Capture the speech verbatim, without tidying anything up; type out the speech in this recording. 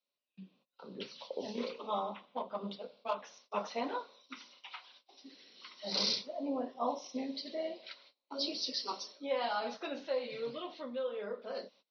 I'm just cold. And uh, welcome to Rox, Roxana. And is anyone else new today? I was here six months ago. Yeah, I was going to say you're a little familiar, but